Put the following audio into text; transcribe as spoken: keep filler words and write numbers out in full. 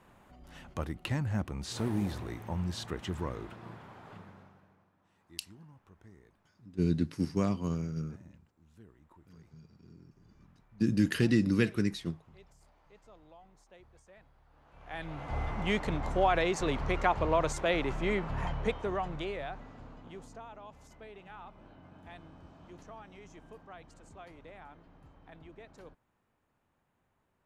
But it can happen so easily on this stretch of road. If you're not prepared, de, de pouvoir euh, de, de créer des nouvelles connexions. And you can quite easily pick up a lot of speed. If you pick the wrong gear, you'll start off speeding up and you'll try and use your foot brakes to slow you down, and you'll get to a